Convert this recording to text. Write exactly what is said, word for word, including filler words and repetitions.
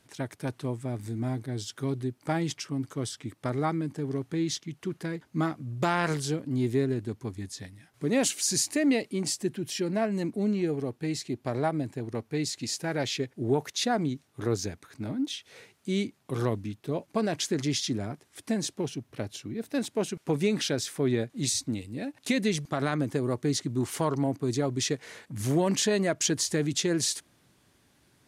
traktatowa wymaga zgody państw członkowskich. Parlament Europejski tutaj ma bardzo niewiele do powiedzenia. Ponieważ w systemie instytucjonalnym Unii Europejskiej Parlament Europejski stara się łokciami rozepchnąć i robi to ponad czterdzieści lat, w ten sposób pracuje, w ten sposób powiększa swoje istnienie. Kiedyś Parlament Europejski był formą, powiedziałoby się, włączenia przedstawicielstw